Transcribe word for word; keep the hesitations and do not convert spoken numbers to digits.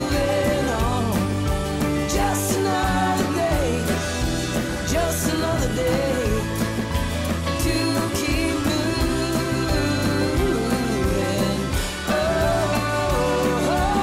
Just another day, just another day to keep moving. Oh, oh, oh.